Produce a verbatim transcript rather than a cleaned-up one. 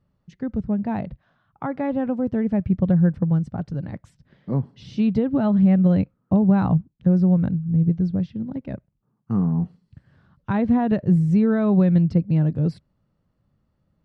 group with one guide. Our guide had over thirty-five people to herd from one spot to the next. Oh. She did well handling... Oh, wow. There was a woman. Maybe this is why she didn't like it. Oh. I've had zero women take me on a ghost